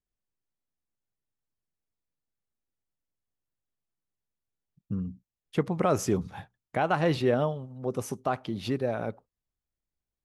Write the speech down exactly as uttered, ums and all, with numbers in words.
Hum. Tipo o Brasil. Cada região muda sotaque, gíria.